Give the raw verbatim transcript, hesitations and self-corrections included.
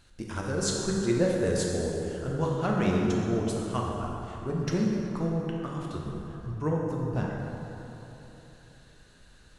The others quickly left their sport and were hurrying towards the harbour when Drake called after them and brought them back.